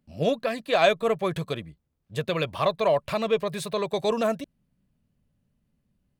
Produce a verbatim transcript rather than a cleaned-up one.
ମୁଁ କାହିଁକି ଆୟକର ପଇଠ କରିବି, ଯେତେବେଳେ ଭାରତର ଅଠାନବେ ପ୍ରତିଶତ ଲୋକ କରୁନାହାନ୍ତି?